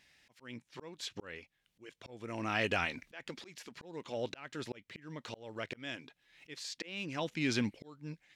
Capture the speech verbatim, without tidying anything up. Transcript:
offering throat spray with povidone iodine. That completes the protocol doctors like Peter McCullough recommend. If staying healthy is important,